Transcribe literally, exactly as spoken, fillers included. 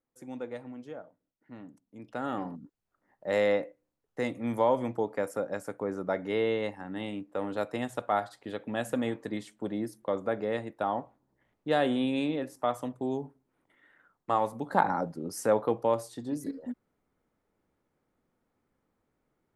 Segunda Guerra Mundial. Hum, Então, é, tem- envolve um pouco essa, essa coisa da guerra, né? Então já tem essa parte que já começa meio triste por isso, por causa da guerra e tal. E aí eles passam por maus bocados, é o que eu posso te dizer.